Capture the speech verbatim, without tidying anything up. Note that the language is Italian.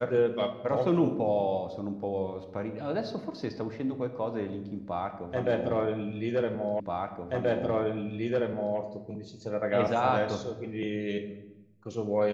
Per- arriva però sono un poco. po', sono un po' spariti. Adesso forse sta uscendo qualcosa di Linkin Park, o E beh, però fanno il leader è Linkin morto. Park, o E beh, però fanno... il leader è morto, quindi sì, c'è la ragazza Esatto, adesso, quindi cosa vuoi?